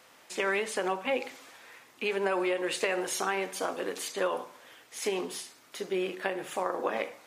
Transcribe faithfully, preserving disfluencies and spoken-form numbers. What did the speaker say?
mysterious and opaque. Even though we understand the science of it, it still seems to be kind of far away.